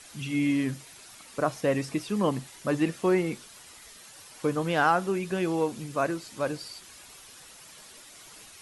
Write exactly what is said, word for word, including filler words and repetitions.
de pra série, eu esqueci o nome, mas ele foi foi nomeado e ganhou em vários vários